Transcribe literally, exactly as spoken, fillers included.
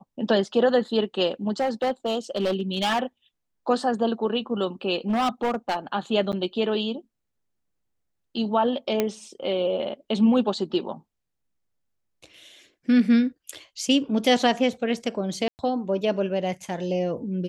Entonces, quiero decir que muchas veces el eliminar cosas del currículum que no aportan hacia donde quiero ir, igual es, eh, es muy positivo. Ujú. Sí, muchas gracias por este consejo. Voy a volver a echarle un